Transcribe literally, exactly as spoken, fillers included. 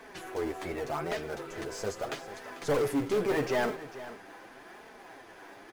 before you feed it on in the, to the system. So if you do get a jam,